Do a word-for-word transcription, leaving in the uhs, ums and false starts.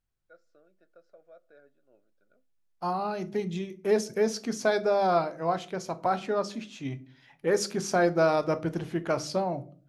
ação e tentar salvar a Terra de novo, entendeu? Ah, entendi. Esse, esse que sai da. Eu acho que essa parte eu assisti. Esse que sai da, da petrificação.